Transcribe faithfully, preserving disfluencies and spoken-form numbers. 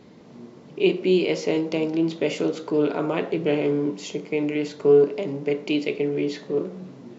A P S N Tanglin Special School Ahmad Ibrahim Secondary School and Beatty Secondary School